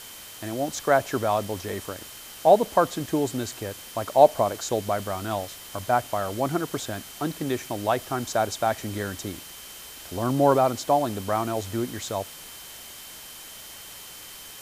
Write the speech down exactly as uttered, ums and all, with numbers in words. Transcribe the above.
and it won't scratch your valuable J-frame. All the parts and tools in this kit, like all products sold by Brownells, are backed by our one hundred percent unconditional lifetime satisfaction guarantee. To learn more about installing the Brownells do-it-yourself